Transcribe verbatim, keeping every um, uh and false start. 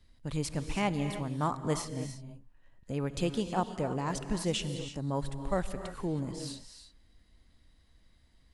But his companions were not listening. They were taking up their last positions with the most perfect coolness.